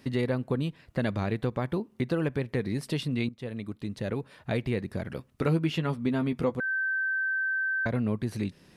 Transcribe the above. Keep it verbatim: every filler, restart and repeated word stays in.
జయరాం కొని తన భార్యతో పాటు ఇతరుల పేరిట రిజిస్ట్రేషన్ చేయించారని గుర్తించారు ఐటీ అధికారులు. ప్రొహిబిషన్ ఆఫ్ బినామీ ప్రాపర్టీ నోటీసులు